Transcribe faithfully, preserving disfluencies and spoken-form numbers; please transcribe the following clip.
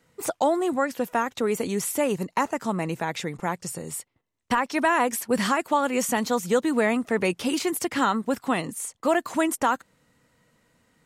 only works with factories that use safe and ethical manufacturing practices. Pack your bags with high-quality essentials you'll be wearing for vacations to come with Quince. Go to quince dot com.